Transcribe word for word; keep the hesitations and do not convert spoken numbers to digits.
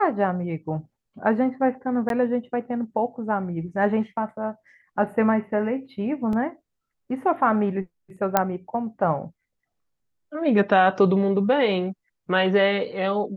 verdade, amigo. A gente vai ficando velho, a gente vai tendo poucos amigos, né? A gente passa a ser mais seletivo, né? E sua família e seus amigos, como estão? Amiga, tá todo mundo bem, mas é, é o-